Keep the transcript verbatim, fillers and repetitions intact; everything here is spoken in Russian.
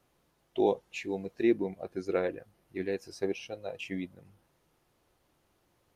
То, чего мы требуем от Израиля, является совершенно очевидным.